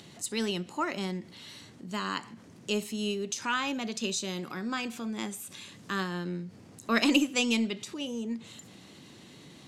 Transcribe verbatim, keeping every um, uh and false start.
It's really important that if you try meditation or mindfulness um, or anything in between,